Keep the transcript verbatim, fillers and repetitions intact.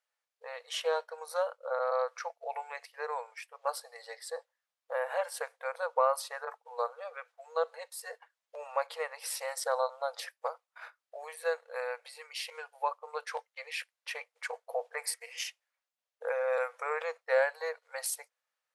e, iş hayatımıza e, çok olumlu etkileri olmuştur. Nasıl diyecekse e, her sektörde bazı şeyler kullanılıyor ve bunların hepsi bu makinedeki C N C alanından çıkma. O yüzden e, bizim işimiz bu bakımda çok geniş, çok kompleks bir iş. E, böyle değerli meslek